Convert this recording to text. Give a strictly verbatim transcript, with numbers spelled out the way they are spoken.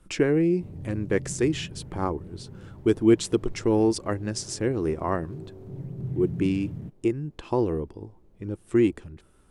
arbitrary and vexatious powers with which the patrols are necessarily armed would be intolerable in a free country.